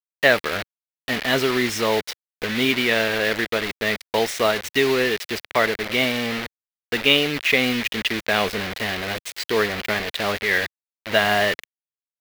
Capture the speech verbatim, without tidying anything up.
ever. And as a result, the media, everybody thinks both sides do it, it's just part of the game. The game changed in two thousand ten, and that's the story I'm trying to tell here, that